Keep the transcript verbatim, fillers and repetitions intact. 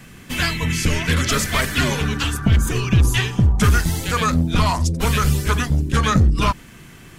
They could just bite you. Can you get it last? Wanna, can you get it last?